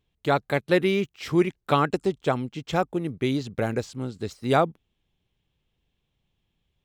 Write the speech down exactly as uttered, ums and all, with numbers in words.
کیٛاہ کٹلٔری، چُھرؠ، کانٛٹہٕ تہٕ چمچہٕ چھا کُنہِ بیٚیہِ برنڑَس منٛز دٔستیاب؟